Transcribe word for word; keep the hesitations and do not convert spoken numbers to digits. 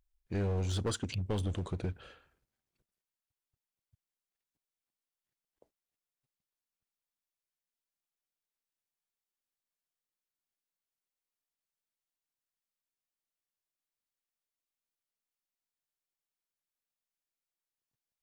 Et euh, je sais pas ce que tu en penses de ton côté.